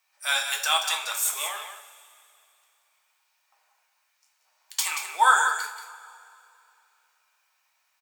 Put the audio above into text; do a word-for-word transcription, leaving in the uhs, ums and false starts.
uh, adopting the form can work,